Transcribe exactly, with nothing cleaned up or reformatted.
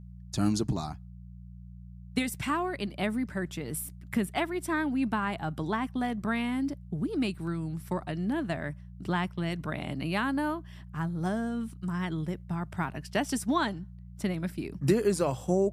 Terms apply. There's power in every purchase, because every time we buy a Black-led brand, we make room for another Black-led brand. And y'all know I love my Lip Bar products. That's just one to name a few. There is a whole